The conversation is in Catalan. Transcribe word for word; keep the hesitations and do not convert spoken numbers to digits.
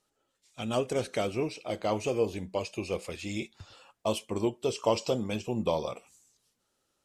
En altres casos, a causa dels impostos a afegir, els productes costen més d'un dòlar.